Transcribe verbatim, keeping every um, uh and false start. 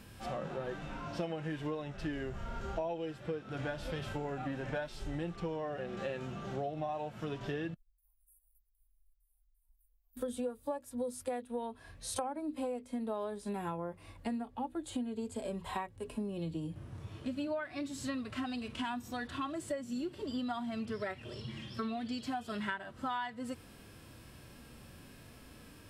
It's hard, right? Someone who's willing to always put the best fish forward, be the best mentor and, and role model for the kid. Offers you a flexible schedule, starting pay at ten dollars an hour, and the opportunity to impact the community. If you are interested in becoming a counselor, Thomas says you can email him directly. For more details on how to apply, visit